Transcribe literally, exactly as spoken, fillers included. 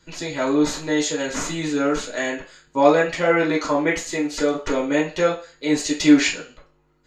hallucination and seizures and voluntarily commits himself to a mental institution.